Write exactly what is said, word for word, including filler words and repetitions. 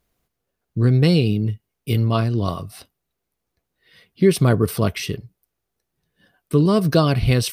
Remain in my love. Here's my reflection. The love God has